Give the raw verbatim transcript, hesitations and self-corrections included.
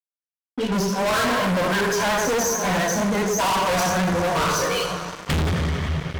He was born in Beirut, Texas, and attended Southwestern University.